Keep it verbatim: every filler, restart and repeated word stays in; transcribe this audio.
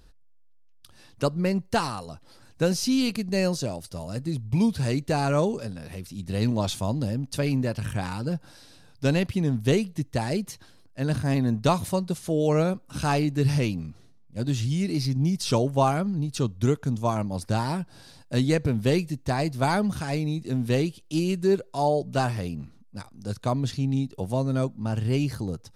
Dat mentale. Dan zie ik het Nederlands elftal. Het is bloedheet daar ook. En daar heeft iedereen last van. Hè, tweeëndertig graden. Dan heb je een week de tijd. En dan ga je een dag van tevoren ga je erheen. Ja, dus hier is het niet zo warm. Niet zo drukkend warm als daar. Uh, je hebt een week de tijd. Waarom ga je niet een week eerder al daarheen? Nou, dat kan misschien niet of wat dan ook. Maar regel het.